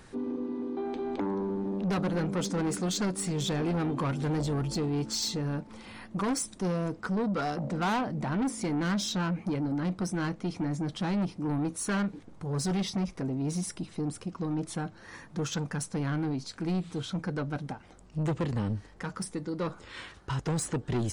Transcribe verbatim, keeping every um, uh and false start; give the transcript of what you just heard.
Dobar dan, poštovani slušalci, želim vam Gordana Đurđević. Gost Kluba dva danas je naša jedna od najpoznatijih, najznačajnijih glumica, pozorišnih, televizijskih, filmskih glumica, Dušanka Stojanović-Glib. Dušanka, dobar dan. Dobar dan. Kako ste, Dudo? Pa dosta pristojno.